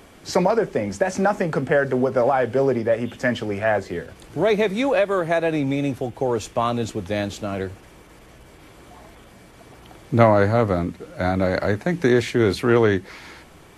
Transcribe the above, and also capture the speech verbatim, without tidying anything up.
some other things. That's nothing compared to what the liability that he potentially has here. Ray, have you ever had any meaningful correspondence with Dan Snyder? No, I haven't. And I, I think the issue is really